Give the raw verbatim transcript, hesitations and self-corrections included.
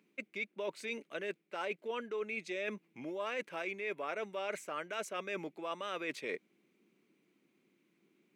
Kick boxing અને તાઇક્વોન્ડોની જેમ મુઆય થાઈને વારંવાર સાન્ડા સામે મૂકવામાં આવે છે.